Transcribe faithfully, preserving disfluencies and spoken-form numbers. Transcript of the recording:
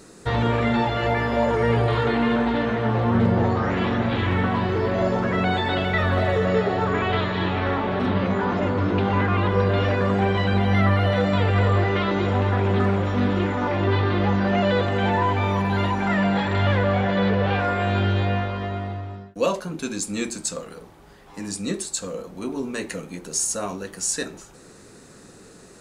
Welcome to this new tutorial. In this new tutorial we will make our guitar sound like a synth.